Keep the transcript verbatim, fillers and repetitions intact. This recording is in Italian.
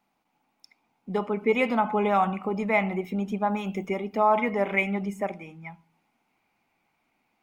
Dopo il periodo napoleonico divenne definitivamente territorio del Regno di Sardegna.